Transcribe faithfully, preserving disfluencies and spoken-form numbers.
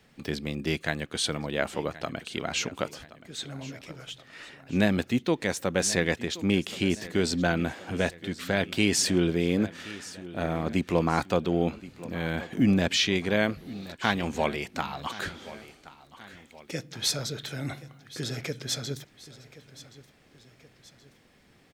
Intézmény dékánja, köszönöm, hogy elfogadta a meghívásunkat. Köszönöm a meghívást. Nem titok, ezt a beszélgetést még hétközben vettük fel, készülvén a diplomátadó ünnepségre. Hányan valétálnak? kétszázötven, közel kétszázötven.